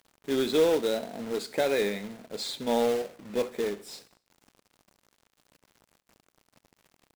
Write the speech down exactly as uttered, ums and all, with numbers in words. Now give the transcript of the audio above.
He was older and was carrying a small bucket.